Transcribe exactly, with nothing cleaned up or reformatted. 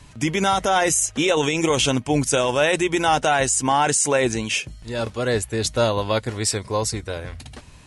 Dibinātājs, ielu vingrošana punkts el vē, dibinātājs Māris Slēdziņš. Jā, pareizi, tieši tā, labvakar visiem klausītājiem.